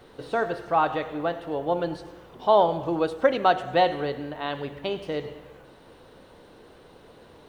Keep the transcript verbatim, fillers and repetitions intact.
The service project, we went to a woman's home who was pretty much bedridden, and we painted